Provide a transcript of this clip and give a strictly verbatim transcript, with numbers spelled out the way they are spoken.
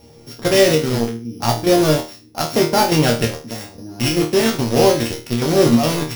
crédito, apenas aceitarem as despesas. E no tempo hoje, que um irmão